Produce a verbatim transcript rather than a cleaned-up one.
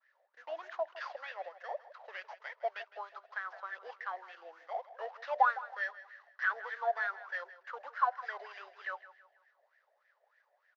Benim çok işime yaradı. Süreçte bebek doğduktan sonra ilk hamleliğimde öfke dansı, kandırma dansı, çocuk hakları ile ilgili